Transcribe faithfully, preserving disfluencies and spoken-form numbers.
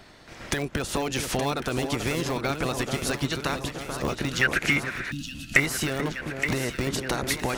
Tem um pessoal de fora também que vem jogar pelas equipes aqui de TAPS. Eu acredito que esse ano, de repente, TAPS pode